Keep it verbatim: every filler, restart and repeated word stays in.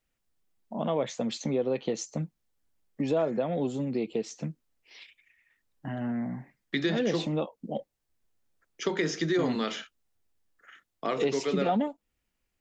Ona başlamıştım. Yarıda kestim. Güzeldi ama uzun diye kestim. Ee, bir de öyle çok şimdi o, çok eski değil onlar. Artık o kadar ama